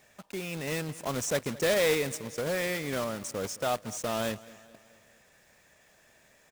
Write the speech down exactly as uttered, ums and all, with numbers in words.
walking in on the second day, and someone said, hey, you know, and so I stopped and signed.